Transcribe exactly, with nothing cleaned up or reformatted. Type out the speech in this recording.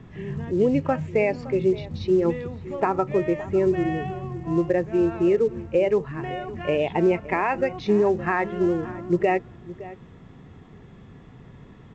O único acesso que a gente tinha ao que estava acontecendo no, no Brasil inteiro era o rádio. É, a minha casa tinha o rádio no lugar...